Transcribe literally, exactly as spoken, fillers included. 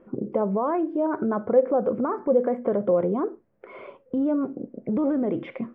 Давай, наприклад, в нас буде якась територія і долина річки.